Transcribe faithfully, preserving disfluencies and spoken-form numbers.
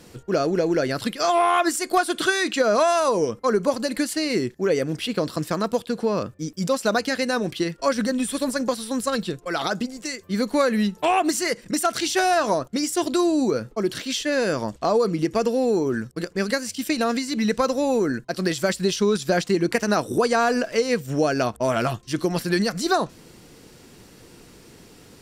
Oula, oula, oula, il y a un truc. Oh, mais c'est quoi ce truc? Oh, oh, le bordel que c'est. Oula, il y a mon pied qui est en train de faire n'importe quoi. Il, il danse la Macarena, mon pied. Oh, je gagne du soixante-cinq pour soixante-cinq. Oh, la rapidité. Il veut quoi, lui? Oh, mais c'est mais c'est un tricheur. Mais il sort d'où? Oh, le tricheur. Ah ouais, mais il est pas drôle. Regarde, mais regardez ce qu'il fait, il est invisible, il est pas drôle. Attendez, je vais acheter des choses. Je vais acheter le katana royal. Et voilà. Oh là là, je commence à devenir divin.